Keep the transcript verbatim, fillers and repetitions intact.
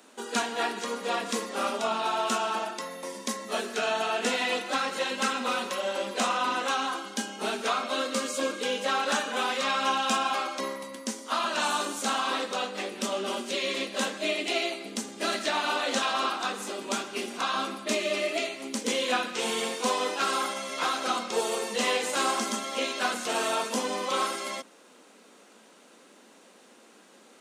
Dan juga jutawan berkereta jenama negara, megah menyusut di jalan raya. Alam cyber teknologi terkini, kejayaan semakin hampiri. Biar di kota ataupun desa, kita semua